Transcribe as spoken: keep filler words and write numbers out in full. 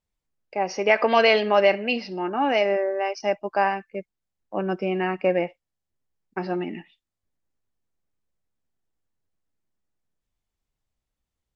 Que sería como del modernismo, ¿no? De esa época que o no tiene nada que ver, más o menos.